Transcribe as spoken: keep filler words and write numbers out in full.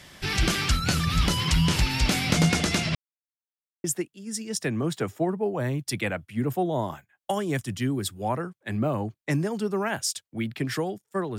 Is the easiest and most affordable way to get a beautiful lawn. All you have to do is water and mow, and they'll do the rest. Weed control, fertilizer.